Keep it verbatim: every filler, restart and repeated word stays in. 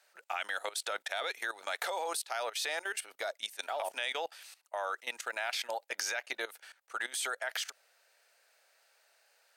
I'm your host, Doug Tabbitt, here with my co-host, Tyler Sanders. We've got Ethan Hofnagel, our international executive producer extra.